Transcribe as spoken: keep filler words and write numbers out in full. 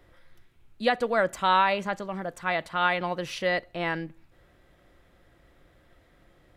you have to wear a tie. So I had to learn how to tie a tie and all this shit. And